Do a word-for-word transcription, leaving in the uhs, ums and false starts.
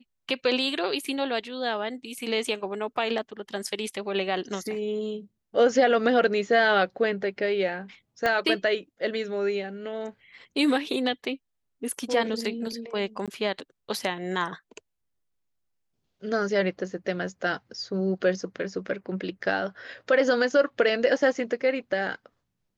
qué peligro, y si no lo ayudaban, y si le decían como no, paila, tú lo transferiste, fue legal, no sé. Sí. O sea, a lo mejor ni se daba cuenta y caía. Se daba Sí, cuenta ahí el mismo día. No, imagínate, es que ya no se, no se puede horrible. confiar, o sea, en nada. No, sí, ahorita ese tema está súper, súper, súper complicado. Por eso me sorprende, o sea, siento que ahorita